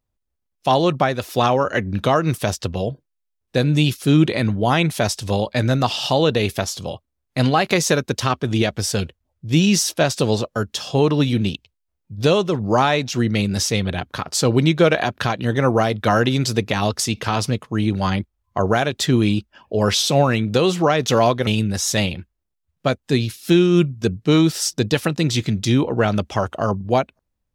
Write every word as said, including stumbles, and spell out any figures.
followed by the Flower and Garden Festival, then the Food and Wine Festival, and then the Holiday Festival. And like I said at the top of the episode, these festivals are totally unique, though the rides remain the same at Epcot. So when you go to Epcot and you're going to ride Guardians of the Galaxy, Cosmic Rewind, or Ratatouille, or Soaring, those rides are all going to remain the same. But the food, the booths, the different things you can do around the park are what